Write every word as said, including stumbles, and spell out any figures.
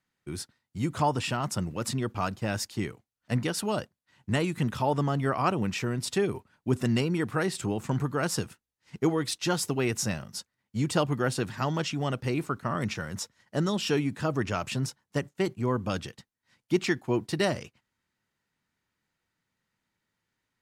You call the shots on what's in your podcast queue. And guess what? Now you can call them on your auto insurance too with the Name Your Price tool from Progressive. It works just the way it sounds. You tell Progressive how much you want to pay for car insurance, and they'll show you coverage options that fit your budget. Get your quote today